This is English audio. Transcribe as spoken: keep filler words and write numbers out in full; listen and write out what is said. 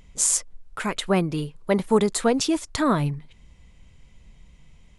"S," cried Wendy, when for the twentieth time